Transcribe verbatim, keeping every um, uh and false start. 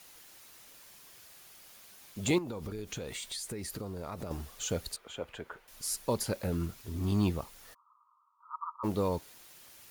Dzień dobry, cześć, z tej strony Adam Szewc, Szewczyk z O C M Niniwa. Zapraszam do